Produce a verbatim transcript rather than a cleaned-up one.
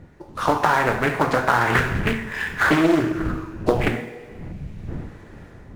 เขาตายแบบไม่ควรจะตายคือผมเห็น